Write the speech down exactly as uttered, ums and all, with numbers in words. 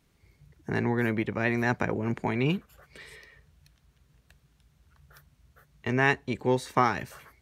And then we're going to be dividing that by one point eight. And that equals five.